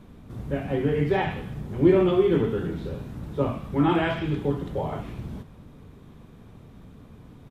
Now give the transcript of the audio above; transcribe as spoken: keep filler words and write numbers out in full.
Exactly. And we don't know either what they're going to say. So we're not asking the court to quash.